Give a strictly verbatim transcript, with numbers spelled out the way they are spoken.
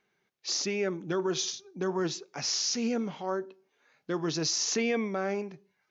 Same, there was, there was a same heart. There was a same mind.